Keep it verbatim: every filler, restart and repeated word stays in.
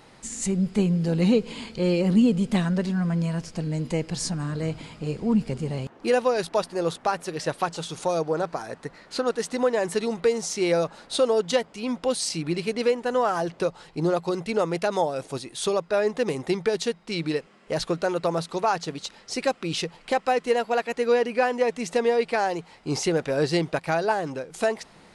Sentendole e rieditandole in una maniera totalmente personale e unica, direi. I lavori esposti nello spazio che si affaccia su Foro Buonaparte sono testimonianze di un pensiero, sono oggetti impossibili che diventano altro in una continua metamorfosi, solo apparentemente impercettibile. E ascoltando Tomasz Kovacevic si capisce che appartiene a quella categoria di grandi artisti americani, insieme per esempio a Carl Lander, Frank